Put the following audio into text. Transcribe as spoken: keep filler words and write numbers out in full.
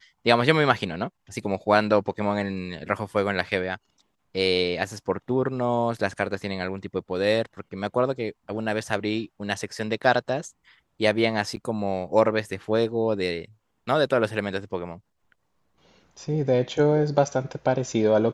Digamos, yo me imagino, ¿no? Así como jugando Pokémon en el Rojo Fuego en la G B A. Eh, haces por turnos, las cartas tienen algún tipo de poder, porque me acuerdo que alguna vez abrí una sección de cartas y habían así como orbes de fuego, de, ¿no? De todos los elementos de Pokémon. Sí, de hecho es bastante parecido a lo